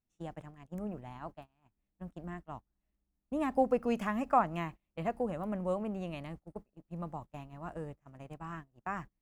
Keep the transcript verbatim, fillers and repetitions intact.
เชียร์ไปทำงานที่นู่นอยู่แล้วแกไม่ต้องคิดมากหรอกนี่ไงกูไปคุยทางให้ก่อนไงเดี๋ยวถ้ากูเห็นว่ามันเวิร์กมันดียังไงนะกูก็พิมพ์มาบอกแกไงว่าเออทำอะไรได้บ้างดีป่ะ